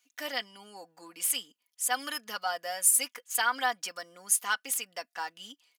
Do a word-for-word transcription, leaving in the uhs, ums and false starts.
ಸಿಖ್ಖರನ್ನು ಒಗ್ಗೂಡಿಸಿ ಸಮೃದ್ಧವಾದ ಸಿಖ್ ಸಾಮ್ರಾಜ್ಯವನ್ನು ಸ್ಥಾಪಿಸಿದ್ದಕ್ಕಾಗಿ